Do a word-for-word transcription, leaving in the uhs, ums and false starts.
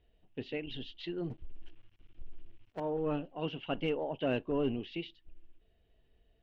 besættelsestiden, og øh, også fra det år, der er gået nu sidst.